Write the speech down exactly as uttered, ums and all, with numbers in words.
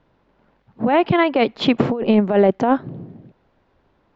Where can I get cheap food in Valletta?